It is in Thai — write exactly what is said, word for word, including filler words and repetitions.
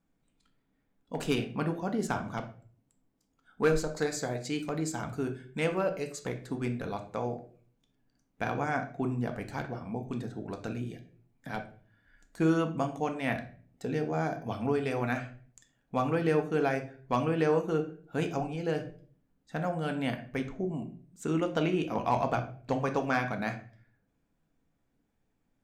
โอเคมาดูข้อที่สามครับ Wealth Success Strategy ข้อที่สามคือ Never expect to win the lotto แปลว่าคุณอย่าไปคาดหวังว่าคุณจะถูกลอตเตอรี่นะครับคือบางคนเนี่ยจะเรียกว่าหวังรวยเร็วนะหวังรวยเร็วคืออะไรหวังรวยเร็วก็คือเฮ้ยเอางี้เลยฉันเอาเงินเนี่ยไปทุ่มซื้อลอตเตอรี่เอาเอาเอาแบบตรงไปตรงมาก่อนนะ